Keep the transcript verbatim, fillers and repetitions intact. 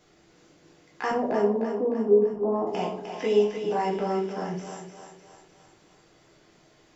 I, I want to look more at Faith Bible first.